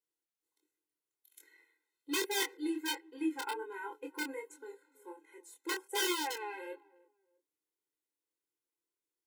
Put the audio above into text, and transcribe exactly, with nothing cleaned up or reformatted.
Lieve, lieve, lieve allemaal, ik kom net terug van het sporten.